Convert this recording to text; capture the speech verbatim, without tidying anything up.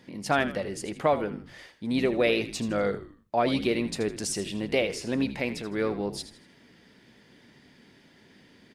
in time that is a problem. You need a way to know, are you getting to a decision a day? So let me paint a real world